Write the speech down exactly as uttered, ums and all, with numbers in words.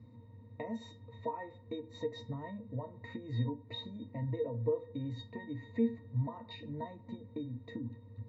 S five eight six nine one three zero P and date of birth is twenty-fifth March nineteen eighty-two.